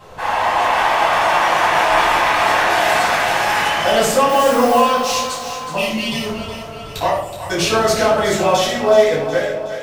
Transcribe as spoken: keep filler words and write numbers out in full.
And as someone who watched the insurance companies while she lay in bed,